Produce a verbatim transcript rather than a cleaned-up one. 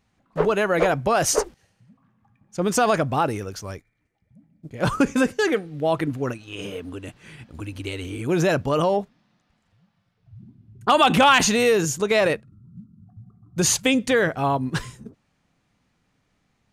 Whatever, I got a bust. So I'm inside like a body, it looks like. Okay, look at him walking forward like, yeah, I'm gonna, I'm gonna get out of here. What is that, a butthole? Oh my gosh, it is! Look at it! The sphincter, um...